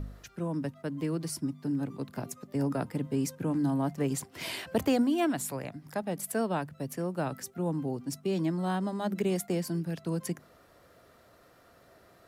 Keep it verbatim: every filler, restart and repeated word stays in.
prom, bet pat divdesmit un varbūt kāds pat ilgāk ir bijis prom no Latvijas. Par tiem iemesliem, kāpēc cilvēki pēc ilgākas prombūtnes pieņem lēmumu atgriezties un par to, cik